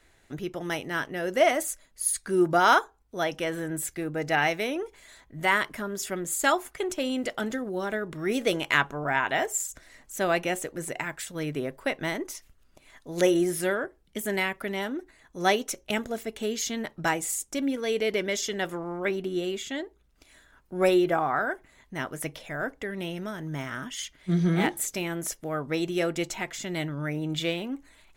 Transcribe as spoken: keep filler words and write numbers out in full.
People might not know this. Scuba, like as in scuba diving, that comes from self-contained underwater breathing apparatus. So I guess it was actually the equipment. LASER is an acronym. Light amplification by stimulated emission of radiation. Radar, that was a character name on MASH. Mm-hmm. That stands for radio detection and ranging.